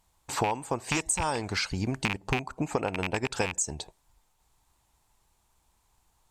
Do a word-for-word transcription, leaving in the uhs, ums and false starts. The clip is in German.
in Form von vier Zahlen geschrieben, die mit Punkten voneinander getrennt sind.